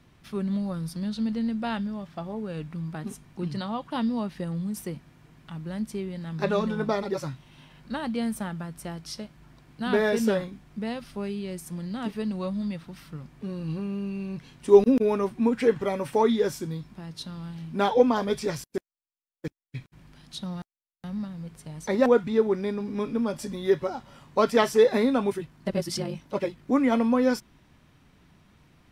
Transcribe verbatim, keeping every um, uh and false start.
phone mu once me so me de ne ba me wo fa ho wa adum but ogina ho kra me wo fa hu se ablante we na me ada odene ba na jasa na de nsan abati ache na fe be four years mu na fe no wa hu me foforo mhm ti ohun won mo twe pra no four years ni ba chon na o ma me ti ase ba chon ma me ti ase aya wa bie wo ne no mate ni ye pa o ti ase ehin na mo fi the person okay wonu ya no mo yes